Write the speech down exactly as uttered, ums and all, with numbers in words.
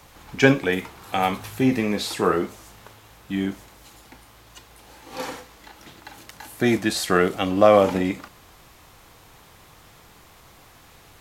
gently um, feeding this through, you feed this through and lower the